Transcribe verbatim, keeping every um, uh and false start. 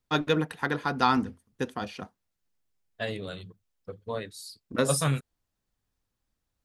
تجيب لك الحاجه لحد عندك تدفع الشهر. ايوه ايوه. طب كويس بس اصلا.